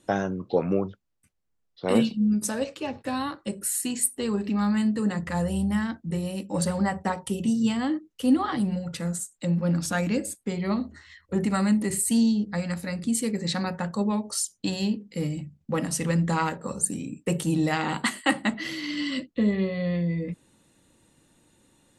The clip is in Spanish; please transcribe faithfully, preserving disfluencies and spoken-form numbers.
tan común, ¿sabes? Em, ¿sabes que acá existe últimamente una cadena de, o sea, una taquería, que no hay muchas en Buenos Aires, pero últimamente sí hay una franquicia que se llama Taco Box y, eh, bueno, sirven tacos y tequila. Eh,